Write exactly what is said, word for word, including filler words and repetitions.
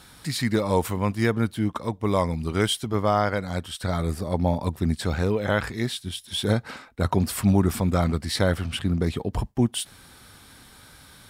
erover, want die hebben natuurlijk ook belang om de rust te bewaren en uit te stralen dat het allemaal ook weer niet zo heel erg is. Dus, dus hè, daar komt het vermoeden vandaan dat die cijfers misschien een beetje opgepoetst